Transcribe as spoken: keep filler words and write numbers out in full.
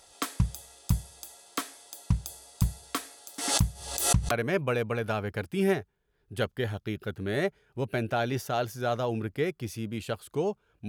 بارے میں بڑے بڑے دعوے کرتی ہیں جبکہ حقیقت میں وہ پینتالیس سال سے زیادہ عمر کے کسی بھی شخص کو